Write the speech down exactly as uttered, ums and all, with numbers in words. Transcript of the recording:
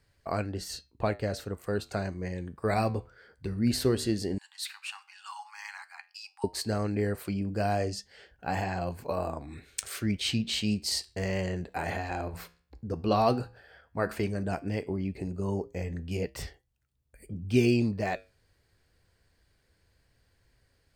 on this podcast for the first time, man, grab the resources in the description below, man. I got ebooks down there for you guys. I have um, free cheat sheets, and I have the blog, mark fagan dot net, where you can go and get game that